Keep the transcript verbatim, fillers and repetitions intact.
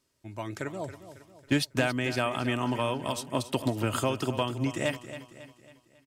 Een banker wel. Dus daarmee zou A B N AMRO als, als toch nog weer een grotere bank niet echt